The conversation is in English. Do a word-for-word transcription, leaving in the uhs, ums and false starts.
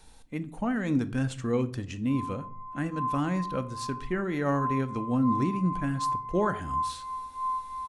Inquiring the best road to Geneva, I am advised of the superiority of the one leading past the poorhouse.